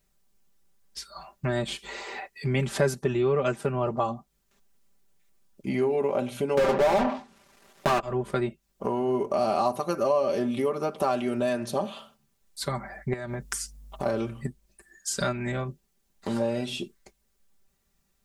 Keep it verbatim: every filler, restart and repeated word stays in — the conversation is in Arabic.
صح ماشي. مين فاز باليورو ألفين وأربعة؟ يورو ألفين وأربعة. معروفة دي. أو- اعتقد اه اليورو ده بتاع اليونان، صح؟ صح جامد. حلو. اسألني يلا. ماشي.